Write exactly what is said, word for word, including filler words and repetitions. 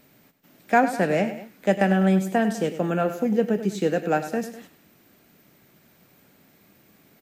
Cal saber que tant en la instància com en el full de petició de places